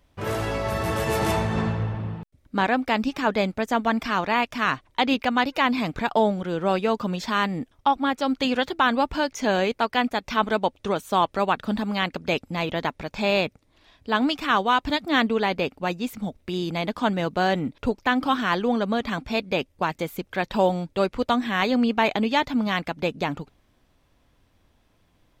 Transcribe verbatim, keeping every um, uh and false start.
มาเริ่มกันที่ข่าวเด่นประจำวันข่าวแรกค่ะอดีตกรรมาธิการแห่งพระองค์หรือ Royal Commission ออกมาโจมตีรัฐบาลว่าเพิกเฉยต่อการจัดทำระบบตรวจสอบประวัติคนทำงานกับเด็กในระดับประเทศหลังมีข่าวว่าพนักงานดูแลเด็กวัยยี่สิบหกปีในนครเมลเบิร์นถูกตั้งข้อหาล่วงละเมิดทางเพศเด็กกว่าเจ็ดสิบกระทงโดยผู้ต้องหายังมีใบอนุญาตทำงานกับเด็กอย่างถูก